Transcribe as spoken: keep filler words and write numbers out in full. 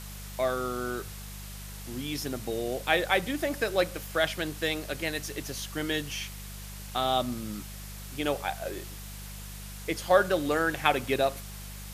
are reasonable. I, I do think that, like, the freshman thing, again, it's it's a scrimmage. Um, you know, I, it's hard to learn how to get up